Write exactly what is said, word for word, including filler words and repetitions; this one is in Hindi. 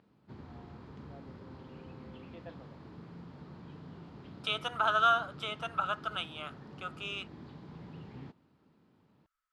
चेतन भगत चेतन भगत चेतन भगत तो नहीं है, क्योंकि